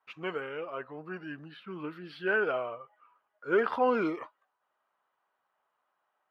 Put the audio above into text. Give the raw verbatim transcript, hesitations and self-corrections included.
Schneider a confié des missions officielles à l'étranger.